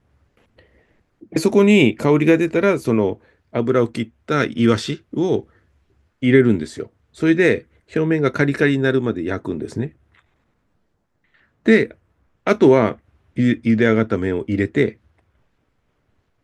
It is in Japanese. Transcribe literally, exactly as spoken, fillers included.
でそこに香りが出たら、その油を切ったイワシを入れるんですよ。それで表面がカリカリになるまで焼くんですね。で、あとはゆ茹で上がった麺を入れて、